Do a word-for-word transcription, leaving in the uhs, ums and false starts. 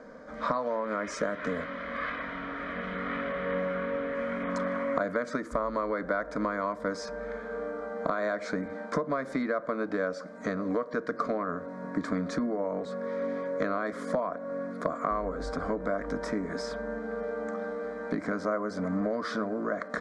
how long I sat there. I eventually found my way back to my office. I actually put my feet up on the desk and looked at the corner between two walls, and I fought for hours to hold back the tears because I was an emotional wreck.